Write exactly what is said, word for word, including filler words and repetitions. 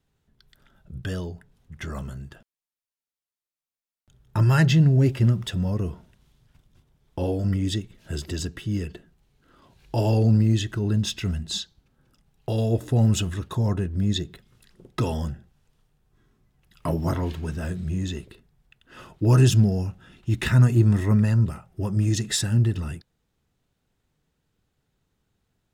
Bill Drummond. Imagine waking up tomorrow. All music has disappeared. All musical instruments, all forms of recorded music, gone. A world without music. What is more, you cannot even remember what music sounded like.